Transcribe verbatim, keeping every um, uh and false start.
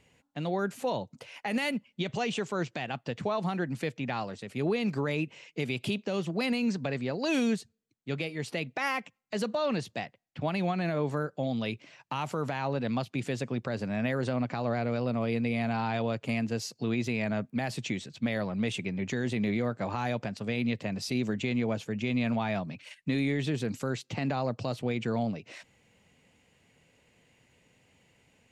and the word full. And then you place your first bet up to one thousand two hundred fifty dollars. If you win, great. If you keep those winnings, but if you lose, you'll get your stake back as a bonus bet. twenty-one and over only. Offer valid and must be physically present in Arizona, Colorado, Illinois, Indiana, Iowa, Kansas, Louisiana, Massachusetts, Maryland, Michigan, New Jersey, New York, Ohio, Pennsylvania, Tennessee, Virginia, West Virginia, and Wyoming. New users and first ten dollars plus wager only.